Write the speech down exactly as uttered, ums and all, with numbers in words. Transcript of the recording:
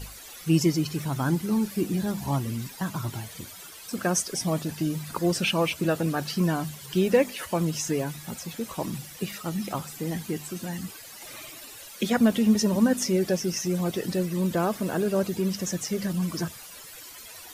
wie sie sich die Verwandlung für ihre Rollen erarbeiten. Zu Gast ist heute die große Schauspielerin Martina Gedeck. Ich freue mich sehr. Herzlich willkommen. Ich freue mich auch sehr, hier zu sein. Ich habe natürlich ein bisschen rumerzählt, dass ich Sie heute interviewen darf. Und alle Leute, denen ich das erzählt habe, haben gesagt,